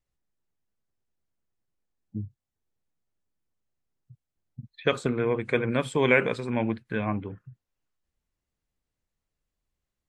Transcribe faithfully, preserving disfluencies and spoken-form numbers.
الشخص اللي هو بيتكلم نفسه هو العيب اساسا موجود عنده.